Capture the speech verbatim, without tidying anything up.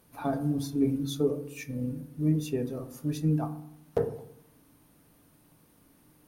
台穆斯林社群威胁着复兴党。